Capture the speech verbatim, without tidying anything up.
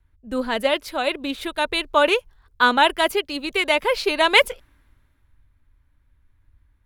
দুহাজার ছয়ের বিশ্বকাপের পরে আমার কাছে টিভিতে দেখা সেরা ম্যাচ